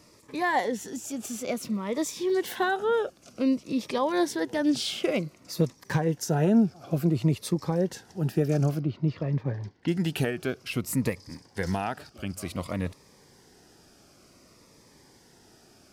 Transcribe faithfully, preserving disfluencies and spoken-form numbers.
Ja, es ist jetzt das erste Mal, dass ich hier mitfahre und ich glaube, das wird ganz schön. Es wird kalt sein, hoffentlich nicht zu kalt und wir werden hoffentlich nicht reinfallen. Gegen die Kälte schützen Decken. Wer mag, bringt sich noch eine